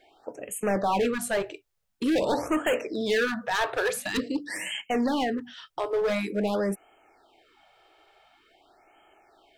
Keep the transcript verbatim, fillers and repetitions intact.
couple days. My body was like, ew, like, you're a bad person. And then on the way, when I was